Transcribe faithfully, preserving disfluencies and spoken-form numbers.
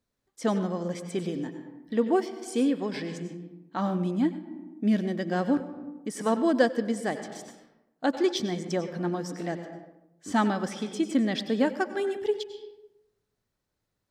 темного властелина, любовь всей его жизни. А у меня мирный договор и свобода от обязательств. Отличная сделка, на мой взгляд. Самое восхитительное, что я как бы и не причина.